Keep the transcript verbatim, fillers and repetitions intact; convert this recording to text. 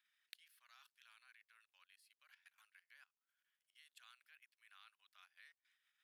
کی فراخ دلانہ return policy پر حیران رہ گیا۔ یہ جان کر اطمینان ہوتا ہے